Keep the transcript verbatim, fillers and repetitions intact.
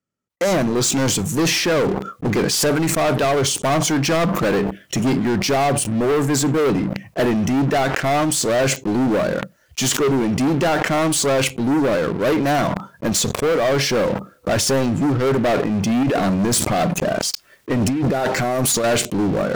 And listeners of this show will get a seventy-five dollars sponsored job credit to get your jobs more visibility at Indeed.com slash Blue Wire. Just go to Indeed.com slash Blue Wire right now and support our show by saying you heard about Indeed on this podcast. Indeed.com slash Blue Wire.